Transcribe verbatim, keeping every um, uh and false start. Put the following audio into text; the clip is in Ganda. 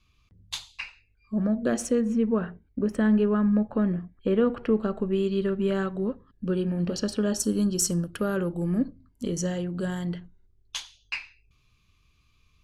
Omugga Ssezzibwa gusangibwa mu Mukono era okutuuka ku biyiriro byagwo buli muntu asasula siringisi mutwalo gumu eza Uganda.